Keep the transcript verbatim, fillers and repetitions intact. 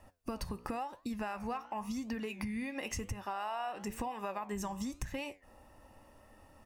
votre corps, il va avoir envie de légumes, et cetera. Des fois, on va avoir des envies très